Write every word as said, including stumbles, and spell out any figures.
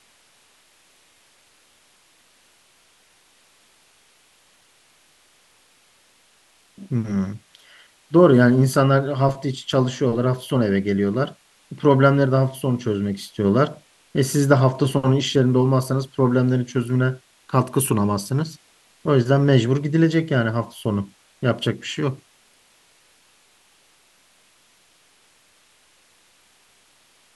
Hımm. Doğru, yani insanlar hafta içi çalışıyorlar, hafta sonu eve geliyorlar. Problemleri de hafta sonu çözmek istiyorlar. E, siz de hafta sonu iş yerinde olmazsanız problemlerin çözümüne katkı sunamazsınız. O yüzden mecbur gidilecek yani hafta sonu. Yapacak bir şey yok.